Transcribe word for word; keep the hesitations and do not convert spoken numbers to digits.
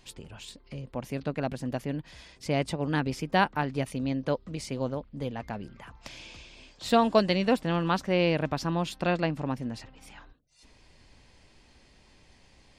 tiros. Eh, por cierto, que la presentación se ha hecho con una visita al yacimiento visigodo de la Cabilda. Son contenidos, tenemos más que repasamos tras la información de servicio.